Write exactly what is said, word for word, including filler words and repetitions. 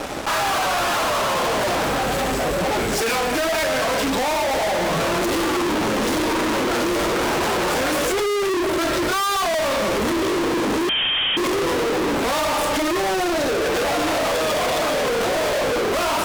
C'est leur terre qui gronde. C'est fou, mais qui donne. Parce que nous,